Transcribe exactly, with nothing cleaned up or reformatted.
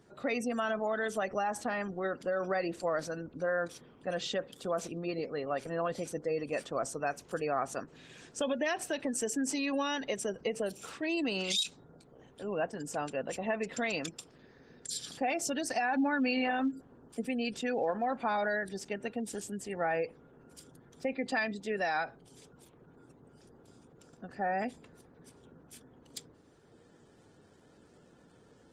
crazy amount of orders like last time, we're they're ready for us, and they're going to ship to us immediately. Like, and it only takes a day to get to us, so that's pretty awesome. So, but that's the consistency you want. It's a it's a creamy. Ooh, that didn't sound good. Like a heavy cream. Okay, so just add more medium if you need to, or more powder. Just get the consistency right. Take your time to do that. Okay.